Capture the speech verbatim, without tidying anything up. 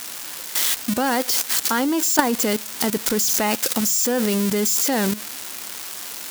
But I'm excited at the prospect of serving this term.